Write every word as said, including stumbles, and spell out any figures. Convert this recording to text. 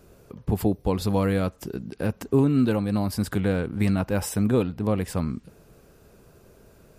på fotboll så var det ju att ett under om vi någonsin skulle vinna ett S M-guld. Det var liksom